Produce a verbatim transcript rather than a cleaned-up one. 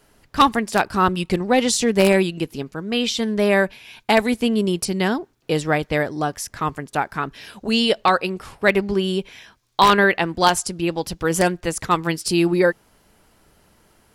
conference dot com. You can register there. You can get the information there. Everything you need to know is right there at lux conference dot com. We are incredibly honored and blessed to be able to present this conference to you. We are